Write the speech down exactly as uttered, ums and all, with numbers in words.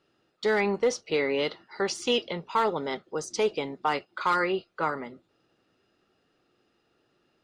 During this period, her seat in Parliament was taken by Kari Garmann.